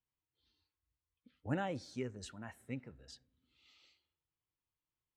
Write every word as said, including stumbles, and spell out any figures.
When I hear this, when I think of this,